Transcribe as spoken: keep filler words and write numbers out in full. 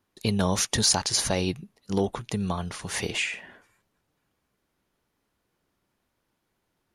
enough to satisfy local demand for fish.